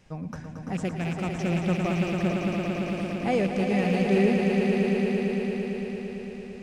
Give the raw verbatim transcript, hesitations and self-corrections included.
Ezekben a kapcsolatokban. Eljött egy olyan idő,